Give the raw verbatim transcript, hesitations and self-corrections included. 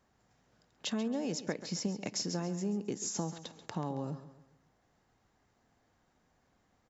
China is practicing exercising its soft power.